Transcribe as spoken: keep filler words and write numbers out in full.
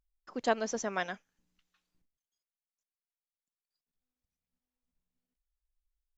escuchando esta semana?